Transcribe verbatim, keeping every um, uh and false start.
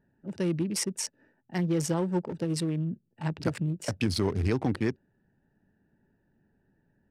of dat je babysit, en jijzelf ook, of dat je zo in hebt ja. of niet. Heb je zo heel concreet